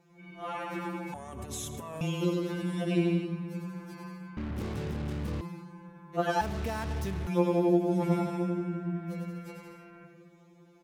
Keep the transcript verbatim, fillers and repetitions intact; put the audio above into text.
But I've got to go.